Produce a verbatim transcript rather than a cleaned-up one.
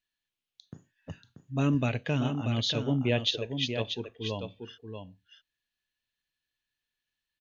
Va embarcar en el segon viatge de Cristòfor Colom.